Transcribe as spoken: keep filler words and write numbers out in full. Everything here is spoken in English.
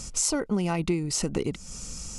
"Certainly I do," said the idiot.